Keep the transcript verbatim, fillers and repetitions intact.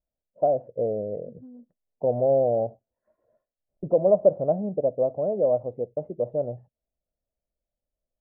¿sabes? Eh, Ujú. cómo, y cómo los personajes interactúan con ellos bajo ciertas situaciones.